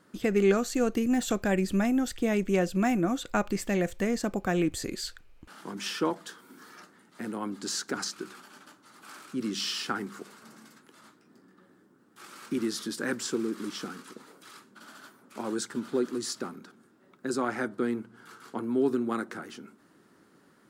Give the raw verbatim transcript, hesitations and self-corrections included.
είχε δηλώσει ότι είναι σοκαρισμένος και αηδιασμένος από τις τελευταίες αποκαλύψεις. I'm shocked and I'm disgusted. It is shameful. It is just absolutely shameful. I was completely stunned, as I have been on more than one occasion.